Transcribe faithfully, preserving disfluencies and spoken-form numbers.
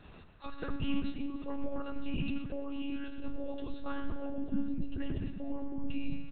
After being seen for more than eighty-four years, the vault was finally opened in twenty-four